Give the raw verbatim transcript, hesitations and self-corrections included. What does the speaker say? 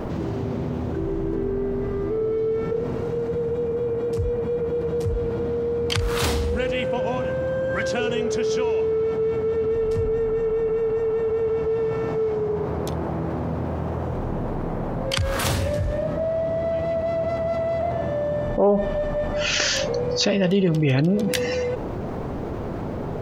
Ready for order. Returning to shore. Ô, chạy ra đi đường biển.